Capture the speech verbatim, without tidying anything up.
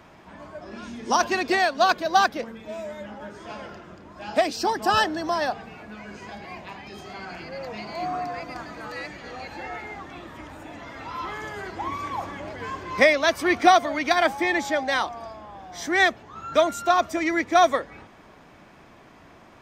Lock it again. Lock it. Lock it. Hey, short time, Nehemiah. Hey, let's recover. We got to finish him now. Shrimp, don't stop till you recover.